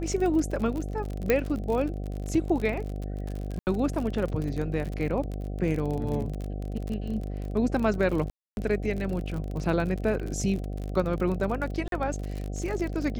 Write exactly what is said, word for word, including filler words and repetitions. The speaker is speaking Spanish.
mí sí me gusta, me gusta ver fútbol. Sí jugué, me gusta mucho la posición de arquero, pero mm, me gusta más verlo. Entretiene mucho. O sea, la neta, sí, cuando me preguntan, bueno, ¿a quién le vas? Sí, a ciertos equipos